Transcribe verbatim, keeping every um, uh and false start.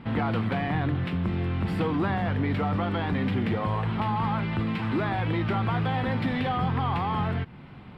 got a van, so let me drive my van into your heart. Let me drive my van into your heart.